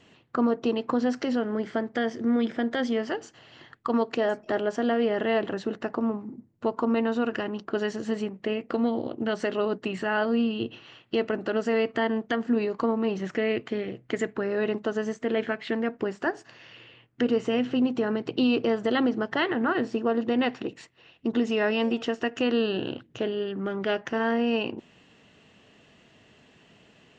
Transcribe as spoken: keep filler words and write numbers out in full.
Como tiene cosas que son muy fantas- muy fantasiosas, como que adaptarlas a la vida real resulta como un poco menos orgánicos, eso se siente como, no sé, robotizado y, y de pronto no se ve tan, tan fluido como me dices que, que, que se puede ver entonces este live action de apuestas. Pero ese definitivamente, y es de la misma cadena, ¿no? Es igual de Netflix. Inclusive habían dicho hasta que el, que el mangaka de,